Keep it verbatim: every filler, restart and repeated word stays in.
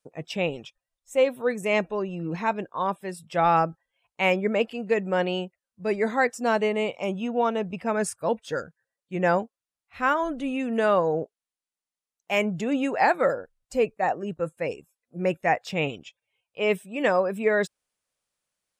a change. Say, for example, you have an office job and you're making good money, but your heart's not in it and you want to become a sculptor, you know? How do you know, and do you ever take that leap of faith, make that change? If, you know, if you're